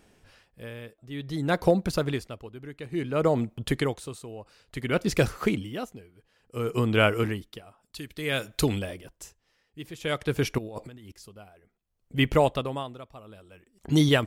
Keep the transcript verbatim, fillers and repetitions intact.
Eh, det är ju dina kompisar vi lyssnar på. Du brukar hylla dem och tycker också så. Tycker du att vi ska skiljas nu? Undrar Ulrika. Typ det är tonläget. Vi försökte förstå, men det gick så där. Vi pratade om andra paralleller. Ni jämför